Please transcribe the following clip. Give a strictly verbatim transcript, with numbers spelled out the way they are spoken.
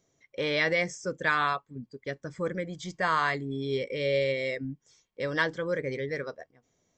E adesso tra appunto piattaforme digitali e, e un altro lavoro che a dire il vero, vabbè,